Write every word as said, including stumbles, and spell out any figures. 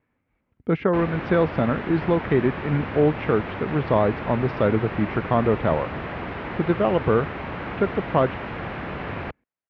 The showroom and sales center is located in an old church that resides on the site of the future condo tower. The developer took the project